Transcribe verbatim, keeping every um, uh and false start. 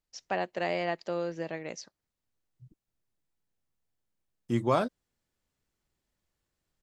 Es para traer a todos de regreso. Igual,